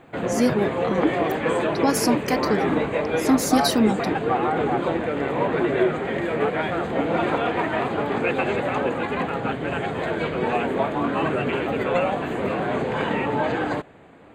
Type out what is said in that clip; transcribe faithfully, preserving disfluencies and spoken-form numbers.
zéro un trois cent quatre-vingts Saint-Cyr-sur-Menthon.